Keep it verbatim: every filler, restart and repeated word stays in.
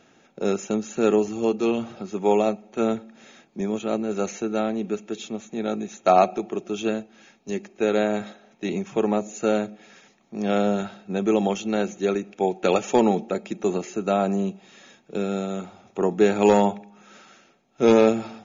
jsem se rozhodl zvolat mimořádné zasedání Bezpečnostní rady státu, protože některé ty informace nebylo možné sdělit po telefonu. Taky to zasedání proběhlo